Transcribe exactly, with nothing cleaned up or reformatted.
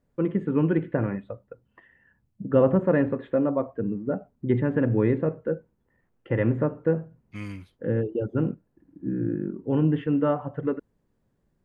Son iki sezondur iki tane oyuncu sattı. Galatasaray'ın satışlarına baktığımızda geçen sene Boya'yı sattı. Kerem'i sattı. Hmm. Ee, yazın. Ee, onun dışında hatırladığım